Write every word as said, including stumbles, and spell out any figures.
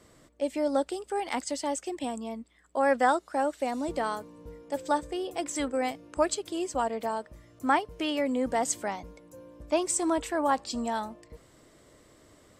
If you're looking for an exercise companion or a Velcro family dog, the fluffy, exuberant Portuguese water dog might be your new best friend. Thanks so much for watching, y'all.